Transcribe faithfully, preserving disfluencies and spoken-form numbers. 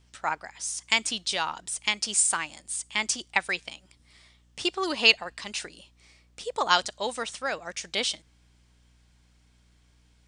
anti-progress, anti-jobs, anti-science, anti-everything. People who hate our country. People out to overthrow our tradition.